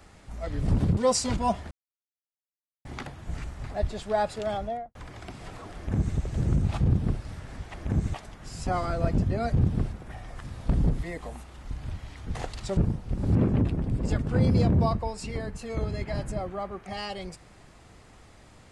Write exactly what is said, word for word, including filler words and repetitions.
Real simple. That just wraps around there. This is how I like to do it. Vehicle. So these are premium buckles here too. They got uh, rubber padding.